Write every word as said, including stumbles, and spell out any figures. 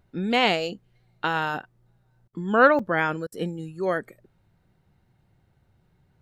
May, uh, Myrtle Brown was in New York